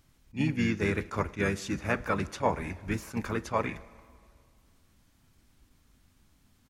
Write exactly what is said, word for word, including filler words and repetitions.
Ni fydd ei recordiau sydd heb gael eu torri fyth yn cael eu torri.